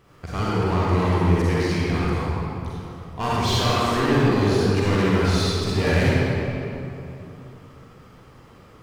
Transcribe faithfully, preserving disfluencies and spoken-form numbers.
If I'm the one going to get fixed dot com. Author Scott Freeman is joining us today.